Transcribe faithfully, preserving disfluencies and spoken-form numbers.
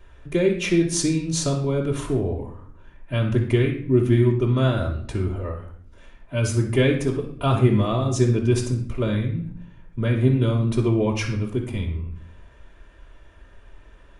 gate she had seen somewhere before, and the gate revealed the man to her, as the gate of Ahimaaz in the distant plain made him known to the watchman of the king.